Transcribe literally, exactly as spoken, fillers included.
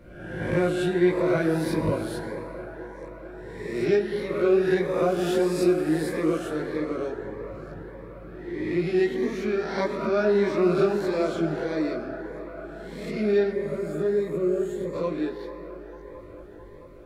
Prawdziwie kochający Polskę, wielki piątek dwa tysiące dwudziestego czwartego roku, kiedy niektórzy aktualnie rządzący naszym krajem w imię wolności kobiet